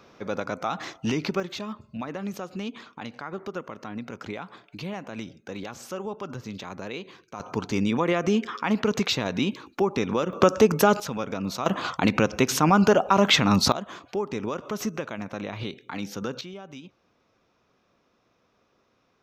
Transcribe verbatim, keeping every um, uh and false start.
पदकरता लेखी परीक्षा, मैदानी चाचणी आणि कागदपत्र पडताळणी प्रक्रिया घेण्यात आली। तर या सर्व पद्धतींच्या आधारे तात्पुरती निवड यादी आणि प्रतीक्षा यादी पोर्टलवर प्रत्येक जात संवर्गानुसार आणि प्रत्येक समांतर आरक्षणानुसार पोर्टलवर प्रसिद्ध करण्यात आली आहे आणि सदरची यादी